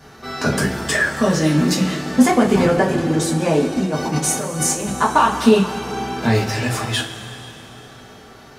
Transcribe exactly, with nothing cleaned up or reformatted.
Tanto inutile. Cosa è inutile? Ma sai quanti ghirottati di virus miei io qui stronzi? A pacchi! Hai i telefoni su.